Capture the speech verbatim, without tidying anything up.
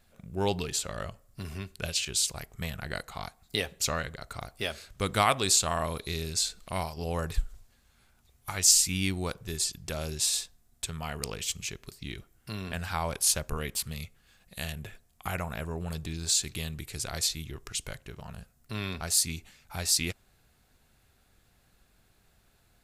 worldly sorrow. Mm-hmm. That's just like, man, I got caught. Yeah. Sorry I got caught. Yeah. But godly sorrow is, oh, Lord, I see what this does to my relationship with you mm. and how it separates me. And I don't ever want to do this again because I see your perspective on it. Mm. I see, I see